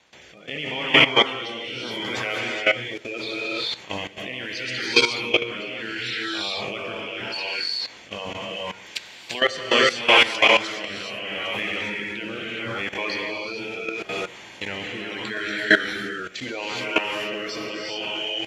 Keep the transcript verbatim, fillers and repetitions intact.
Any motor motors would have um, any resistor lights, electric heaters, uh, electric lights, um, fluorescent lights, lights, maybe dimmer, maybe fuzzy, you know, who really cares if you're two dollars an hour fluorescent light bulb.